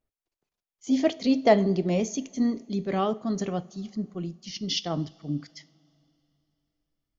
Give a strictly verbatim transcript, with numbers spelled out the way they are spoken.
Sie vertritt einen gemäßigten liberal-konservativen politischen Standpunkt.